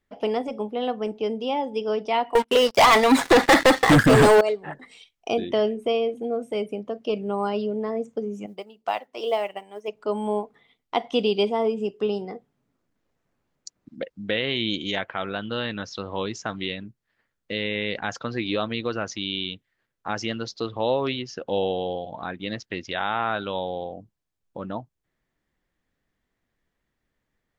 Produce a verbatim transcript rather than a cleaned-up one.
apenas se cumplen los veintiún días, digo, ya cumplí, ya no más, que no vuelvo. Entonces, sí. no sé, siento que no hay una disposición de mi parte y la verdad no sé cómo adquirir esa disciplina. Ve, ve y, y acá hablando de nuestros hobbies también, eh, ¿has conseguido amigos así haciendo estos hobbies o alguien especial o, o no?